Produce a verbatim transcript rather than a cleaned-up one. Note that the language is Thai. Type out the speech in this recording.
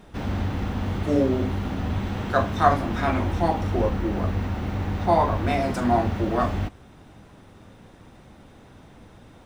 กูกับความสัมพันธ์ของครอบครัวกูพ่อกับแม่จะมองกูว่า